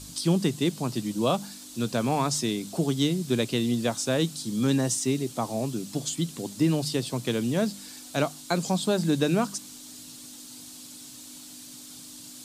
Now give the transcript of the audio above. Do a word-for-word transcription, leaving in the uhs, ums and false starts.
qui ont été pointés du doigt, notamment hein, ces courriers de l'Académie de Versailles qui menaçaient les parents de poursuites pour dénonciation calomnieuse. Alors, Anne-Françoise, le Danemark,